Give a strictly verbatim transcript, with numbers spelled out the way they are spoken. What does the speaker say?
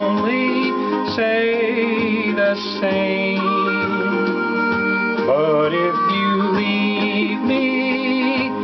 Only say the same, but if you leave me